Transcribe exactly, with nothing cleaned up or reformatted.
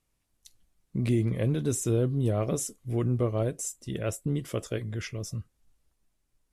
Gegen Ende desselben Jahres wurden bereits die ersten Mietverträge geschlossen.